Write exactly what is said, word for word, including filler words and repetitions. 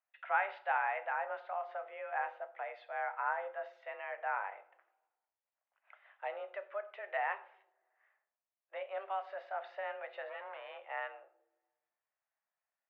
Christ died, I must also view as the place where I, the sinner, died. I need to put to death the impulses of sin which is in me and